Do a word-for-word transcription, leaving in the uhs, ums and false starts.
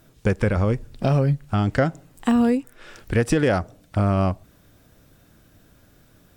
Peter, ahoj. Ahoj. Anka. Ahoj. Priatelia, uh,